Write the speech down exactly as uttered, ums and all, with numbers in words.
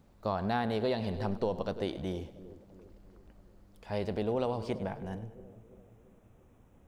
ก่อนหน้านี้ก็ยังเห็นทำตัวปกติดีใครจะไปรู้แล้วว่าคิดแบบนั้น